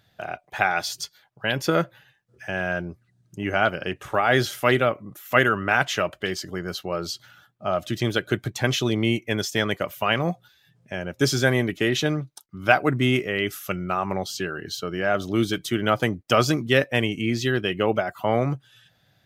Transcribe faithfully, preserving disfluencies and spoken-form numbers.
uh, past Ranta, and you have it. A prize fight up, fighter matchup, basically, this was, of uh, two teams that could potentially meet in the Stanley Cup final. And if this is any indication, that would be a phenomenal series. So the Avs lose it two to nothing. Doesn't get any easier. They go back home.